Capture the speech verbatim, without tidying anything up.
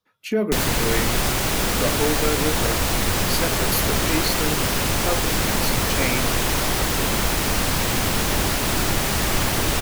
Geographically, the Oder River separates the eastern Palatinate chain